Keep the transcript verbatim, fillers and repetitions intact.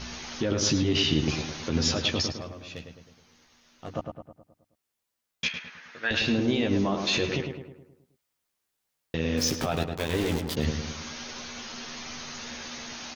Yarısı yeşil, böyle saçma sapan bir şey. Adam. Ben şimdi niye şey yapayım? Ee, sipariş vereyim ki?